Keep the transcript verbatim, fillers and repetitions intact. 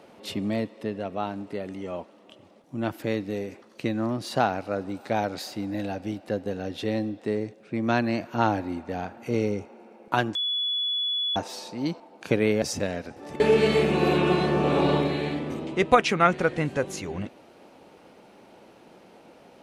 ci mette davanti agli occhi. Una fede che non sa radicarsi nella vita della gente, rimane arida e anzi crea deserti. E poi c'è un'altra tentazione.